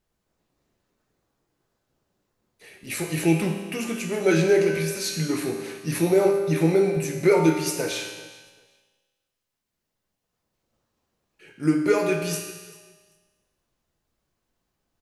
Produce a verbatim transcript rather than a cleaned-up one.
Ils font, ils font tout. Tout ce que tu peux imaginer avec la pistache, ils le font. Ils font même, ils font même du beurre de pistache. Le beurre de pistache.